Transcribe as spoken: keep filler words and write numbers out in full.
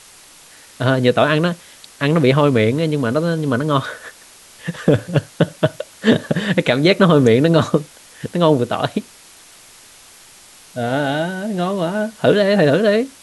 Ờ, nhiều tỏi ăn nó ăn nó bị hôi miệng á, nhưng mà nó nhưng mà nó ngon. Cái cảm giác nó hôi miệng nó ngon, nó ngon vừa tỏi. Ờ, ờ, ngon quá, thử đi thầy, thử đi.